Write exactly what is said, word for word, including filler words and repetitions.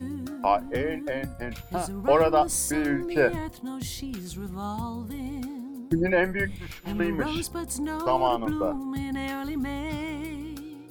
Ha, en, en, en. Ha, orada bir ülke. Günün en büyük düşmanıymış zamanında.